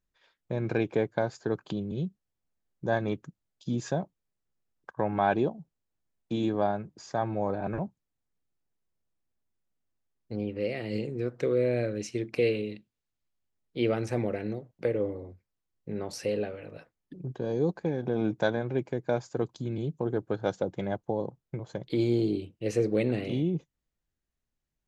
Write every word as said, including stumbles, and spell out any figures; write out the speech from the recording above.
Enrique Castro Quini, Danit Guiza, Romario, Iván Zamorano. Ni idea, ¿eh? Yo te voy a decir que Iván Zamorano, pero no sé la verdad. Yo digo que el, el tal Enrique Castro Quini, porque pues hasta tiene apodo, no sé. Y esa es buena, ¿eh? Y